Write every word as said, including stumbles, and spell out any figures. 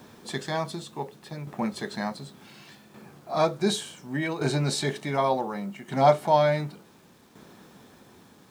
six ounces, go up to ten point six ounces. Uh, this reel is in the sixty dollar range. You cannot find